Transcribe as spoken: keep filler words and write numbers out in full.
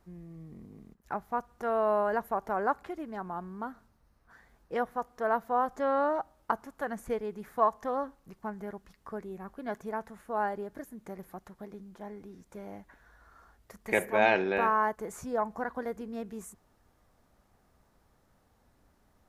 Mm, ho fatto la foto all'occhio di mia mamma e ho fatto la foto a tutta una serie di foto di quando ero piccolina. Quindi ho tirato fuori, è presente le foto quelle ingiallite, tutte Che belle. stampate. Sì, ho ancora quelle dei miei bisnonni.